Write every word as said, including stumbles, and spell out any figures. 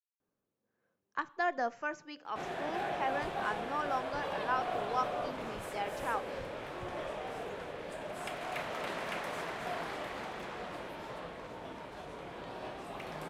After the first week of school, parents are no longer allowed to walk in with their child.